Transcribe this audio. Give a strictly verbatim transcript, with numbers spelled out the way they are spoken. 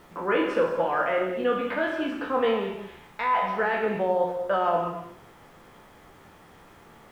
great so far. And, you know, because he's coming at Dragon Ball um,